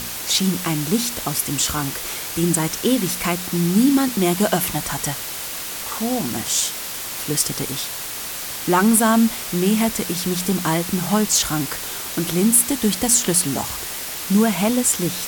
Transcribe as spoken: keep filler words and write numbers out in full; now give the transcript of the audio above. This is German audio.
schien ein Licht aus dem Schrank, den seit Ewigkeiten niemand mehr geöffnet hatte. »Komisch«, flüsterte ich. Langsam näherte ich mich dem alten Holzschrank und linste durch das Schlüsselloch. Nur helles Licht